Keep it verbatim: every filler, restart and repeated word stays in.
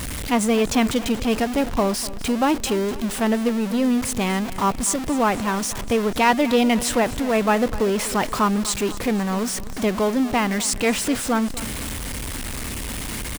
As they attempted to take up their posts, two by two, in front of the reviewing stand opposite the White House, they were gathered in and swept away by the police like common street criminals, their golden banners scarcely flung to